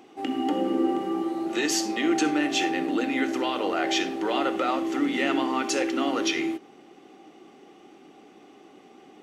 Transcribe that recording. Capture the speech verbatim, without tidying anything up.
This new dimension in linear throttle action brought about through Yamaha technology